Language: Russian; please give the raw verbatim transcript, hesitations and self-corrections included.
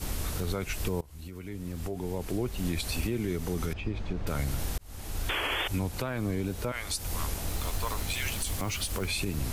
сказать, что явление Бога во плоти есть велие, благочестие, тайна. Но тайна или таинство, в котором зиждется наше спасение,